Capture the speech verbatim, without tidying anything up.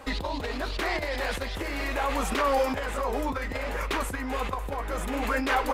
In the pen as a kid, I was known as a hooligan. Pussy motherfuckers moving that way.